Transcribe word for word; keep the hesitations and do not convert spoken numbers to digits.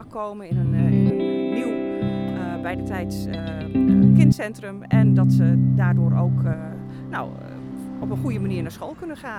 komen in een, uh, in een nieuw uh, bij de tijds uh, kindcentrum. En dat ze daardoor ook uh, nou, uh, op een goede manier naar school kunnen gaan.